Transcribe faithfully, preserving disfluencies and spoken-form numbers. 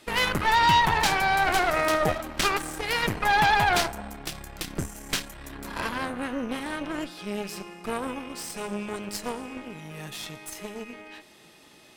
I remember years ago, someone told me I should take